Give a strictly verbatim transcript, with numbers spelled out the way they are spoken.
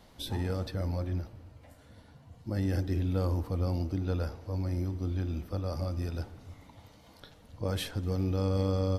سيئات أعمالنا من يهده الله فلا مضل له ومن يضلل فلا هادي له وأشهد أن لا